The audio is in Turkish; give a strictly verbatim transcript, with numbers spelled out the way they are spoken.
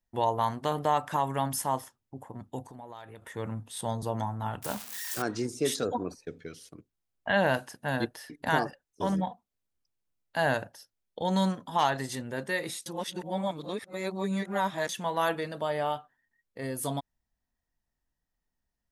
bu alanda. Daha kavramsal okum- okumalar yapıyorum son zamanlarda. Ha, cinsiyet İşte o- çalışması yapıyorsun. evet, evet. Yüksek Yani lisans tezi. onu evet. Onun haricinde de işte bu ve bu yarışmalar beni bayağı e, zaman